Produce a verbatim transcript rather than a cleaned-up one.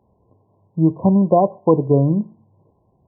You coming back for the game?